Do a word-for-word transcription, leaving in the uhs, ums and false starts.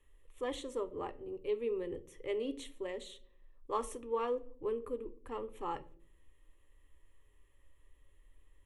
Flashes of lightning every minute, and each flash lasted while one could count five.